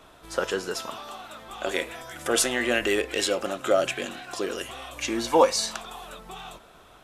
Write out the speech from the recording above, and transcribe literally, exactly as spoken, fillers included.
such as this one. Okay, first thing you're going to do is open up GarageBand, clearly. Choose voice.